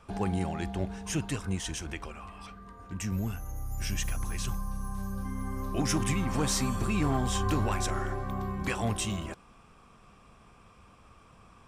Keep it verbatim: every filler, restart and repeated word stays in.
Poignée en laiton, se ternissent et se décolorent. Du moins, jusqu'à présent. Aujourd'hui, voici Brillance de Weiser. Garantie